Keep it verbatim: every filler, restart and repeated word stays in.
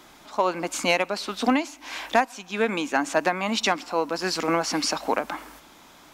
მხოლოდ მეცნიერებას უძღვნის, რაც იგივე მიზანს ადამიანის ჯანმრთელობაზე ზრუნვას ემსახურება.